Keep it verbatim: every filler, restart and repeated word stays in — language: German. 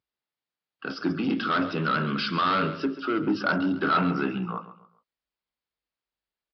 Das Gebiet reicht in einem schmalen Zipfel bis an die Dranse hinunter.